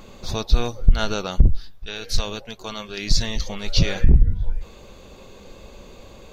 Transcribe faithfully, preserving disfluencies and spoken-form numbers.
فوتو ندارم، بهت ثابت می کنم رئیس این خونه کیه.